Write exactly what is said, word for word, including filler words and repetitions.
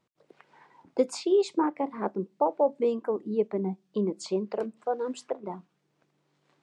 De tsiismakker hat in pop-up winkel iepene yn it sintrum fan Amsterdam.